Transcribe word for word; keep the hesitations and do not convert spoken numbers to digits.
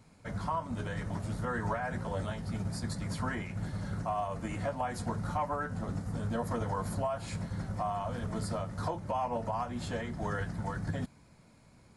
Common today, which was very radical in nineteen sixty-three. Uh, the headlights were covered, therefore they were flush. Uh, it was a Coke bottle body shape where it, where it pinched.